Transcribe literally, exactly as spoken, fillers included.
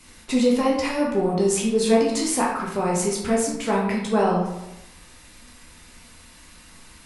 To defend our borders, he was ready to sacrifice his present rank and wealth.